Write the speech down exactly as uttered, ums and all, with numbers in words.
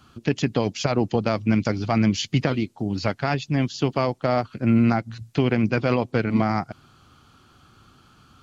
Dotyczy to obszaru po dawnym tak zwanym szpitaliku zakaźnym w Suwałkach, na którym deweloper ma